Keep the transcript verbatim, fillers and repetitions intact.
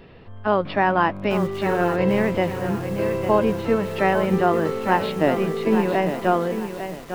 Ultralight beams duo in iridescence, forty-two Australian dollars slash thirty-two U S dollars.